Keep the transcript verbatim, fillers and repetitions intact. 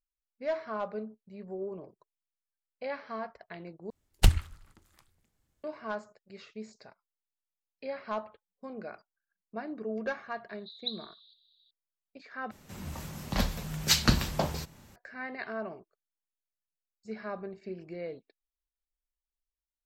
Wir haben die Wohnung. Er hat eine gute. Du hast Geschwister. Ihr habt Hunger. Mein Bruder hat ein Zimmer. Ich habe keine Ahnung. Sie haben viel Geld.